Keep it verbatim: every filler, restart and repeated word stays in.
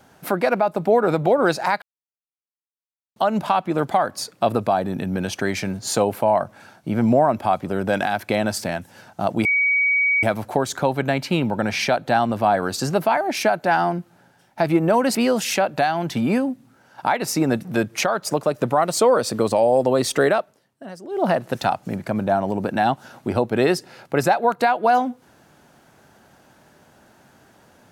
Forget about the border. The border is actually unpopular parts of the Biden administration so far, even more unpopular than Afghanistan. Uh, we have, of course, COVID nineteen. We're going to shut down the virus. Is the virus shut down? Have you noticed it feels shut down to you? I just see in the, the charts look like the Brontosaurus. It goes all the way straight up. It has a little head at the top, maybe coming down a little bit now. We hope it is. But has that worked out well?